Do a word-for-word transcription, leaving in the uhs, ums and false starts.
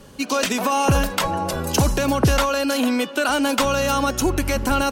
कोई दीवार है छोटे मोटे रोले नहीं मित्रा ने गोले आवा छूट के थाना